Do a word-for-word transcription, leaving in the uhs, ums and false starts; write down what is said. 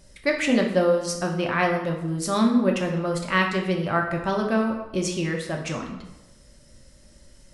Description of those of the island of Luzon, which are the most active in the archipelago, is here subjoined.